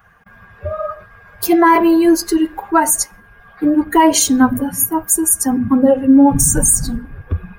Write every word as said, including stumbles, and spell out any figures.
Can I be used to request invocation of the subsystem on the remote system?